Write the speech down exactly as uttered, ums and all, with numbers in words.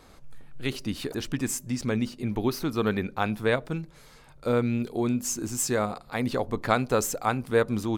Richtig, er spielt jetzt diesmal nicht in Brüssel, sondern in Antwerpen. Und es ist ja eigentlich auch bekannt, dass Antwerpen so